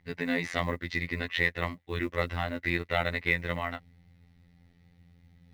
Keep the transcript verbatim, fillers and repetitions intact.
ത്തിനായി സമർപ്പിച്ചിരിക്കുന്ന ക്ഷേത്രം ഒരു പ്രധാന തീർത്ഥാടന കേന്ദ്രമാണ്.